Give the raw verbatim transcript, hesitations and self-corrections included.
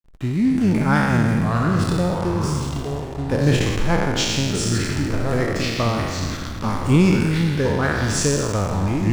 Do you I'm honest about this? That initial package changes be affected by anything that might be said about me?